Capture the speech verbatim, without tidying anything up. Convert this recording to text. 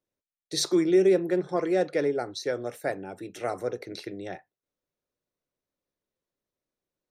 Disgwylir i ymgynghoriad gael ei lansio yng Ngorffennaf i drafod y cynlluniau.